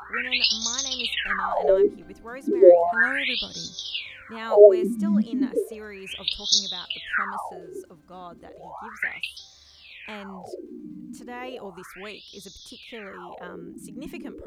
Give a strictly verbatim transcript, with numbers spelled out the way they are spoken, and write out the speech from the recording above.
Women, my name is Emma and I'm here with Rosemary. Hello everybody. Now we're still in a series of talking about the promises of God that he gives us. And today or this week is a particularly um, significant